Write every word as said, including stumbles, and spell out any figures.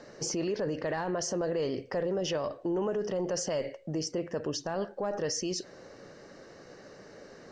Domicili radicarà a Massamagrell, carrer Major, número trenta-set, districte postal quatre sis u.